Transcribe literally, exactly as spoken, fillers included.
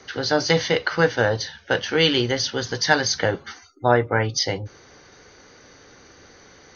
It was as if it quivered, but really this was the telescope vibrating.